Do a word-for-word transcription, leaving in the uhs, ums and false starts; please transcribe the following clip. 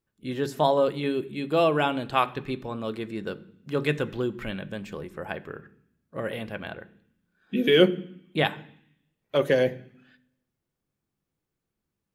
You just follow, you, you go around and talk to people and they'll give you the, you'll get the blueprint eventually for hyper or antimatter. You do? Yeah. Okay.